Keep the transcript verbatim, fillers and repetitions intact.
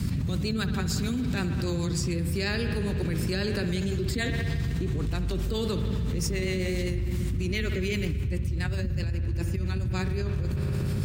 Continua expansión, tanto residencial como comercial y también industrial, y por tanto todo ese dinero que viene destinado desde la Diputación a los barrios, pues,